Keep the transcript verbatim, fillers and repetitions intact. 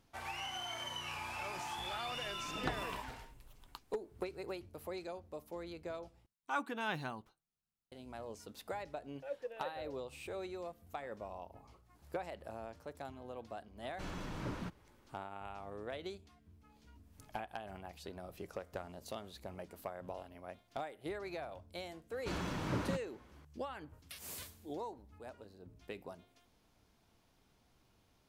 That was loud and scary. Oh, wait, wait, wait. Before you go, before you go. How can I help? Hitting my little subscribe button, I, I will show you a fireball. Go ahead, uh, click on the little button there. Alrighty. I, I don't actually know if you clicked on it, so I'm just gonna make a fireball anyway. All right, here we go. In three, two, one. Whoa, that was a big one.